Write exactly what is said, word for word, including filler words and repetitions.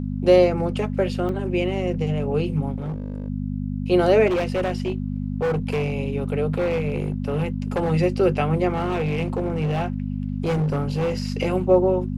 de muchas personas viene desde el egoísmo, ¿no? Y no debería ser así, porque yo creo que todos, est- como dices tú, estamos llamados a vivir en comunidad y entonces es un poco